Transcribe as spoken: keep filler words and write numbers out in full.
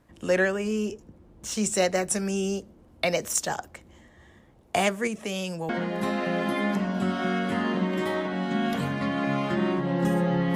Literally, she said that to me, and it stuck. Everything will...